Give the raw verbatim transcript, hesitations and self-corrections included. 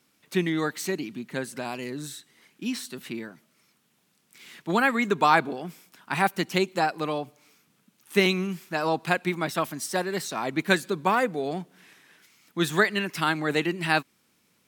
to New York City because that is east of here. But when I read the Bible, I have to take that little thing, that little pet peeve of myself and set it aside because the Bible was written in a time where they didn't have